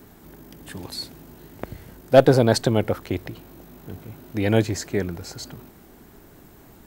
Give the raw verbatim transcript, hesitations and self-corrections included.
joules. That is an estimate of K T, okay, the energy scale in the system.